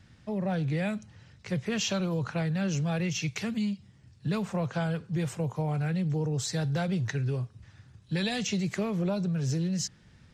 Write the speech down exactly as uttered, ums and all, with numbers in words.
ئەو ڕایگەیان کە پێش شەڕی ئۆکراینە ژمارەیەکی کەمی لەو بێفڕۆکەوانانی بۆ ڕووسیا دابین کردووە. لەلایەکی دیکەوە ڤلادیمیر زێلێنسکی